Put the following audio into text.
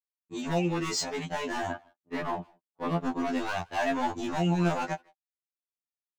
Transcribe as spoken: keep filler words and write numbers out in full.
日本語で喋りたいな。でも、このところでは誰も日本語がわかっ